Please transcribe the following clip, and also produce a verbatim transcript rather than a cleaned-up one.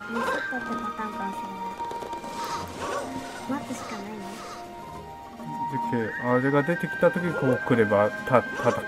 ミスったってパターンかもしれない。待つしかないね。あれが出てきた時こう来ればた戦